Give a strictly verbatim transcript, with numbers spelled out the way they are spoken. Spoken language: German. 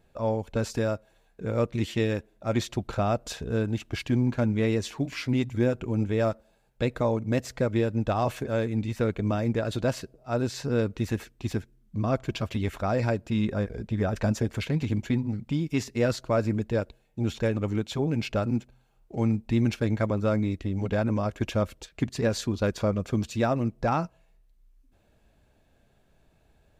auch, dass der örtliche Aristokrat äh, nicht bestimmen kann, wer jetzt Hufschmied wird und wer Bäcker und Metzger werden darf äh, in dieser Gemeinde. Also das alles, äh, diese, diese marktwirtschaftliche Freiheit, die, äh, die wir als ganz selbstverständlich empfinden, die ist erst quasi mit der industriellen Revolution entstanden. Und dementsprechend kann man sagen, die, die moderne Marktwirtschaft gibt es erst so seit zweihundertfünfzig Jahren. Und da